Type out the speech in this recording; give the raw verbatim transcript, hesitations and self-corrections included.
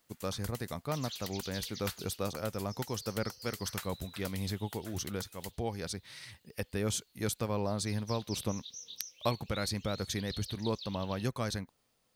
vaikuttaa siihen ratikan kannattavuuteen, ja sitten jos taas ajatellaan koko sitä ver- verkostokaupunkia, mihin se koko uusi yleiskaava pohjasi, että jos, jos tavallaan siihen valtuuston alkuperäisiin päätöksiin ei pysty luottamaan, vaan jokaisen